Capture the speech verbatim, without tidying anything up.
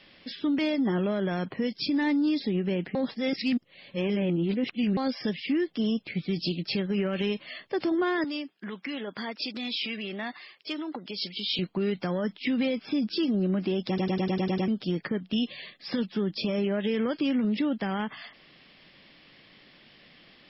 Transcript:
Sumbe nalola pechina ni suibe posesi eleni lushi wasafshugi tuzuji chegiyore da tongmani lugula pachine shubina jinglong gubge shibshu dawa juwe cijing ni mude gang gi kebdi suzu che yore lodi lumju da